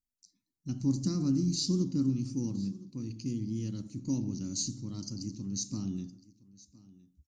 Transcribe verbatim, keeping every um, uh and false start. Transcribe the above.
La portava lì solo per uniforme, poiché gli era più comoda assicurata dietro le spalle.